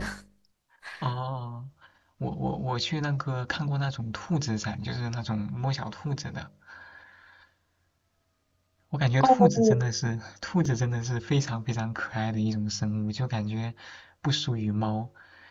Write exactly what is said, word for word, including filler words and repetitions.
哦，我我我去那个看过那种兔子展，就是那种摸小兔子的。我感觉兔子真的是，兔子真的是非常非常可爱的一种生物，就感觉不输于猫。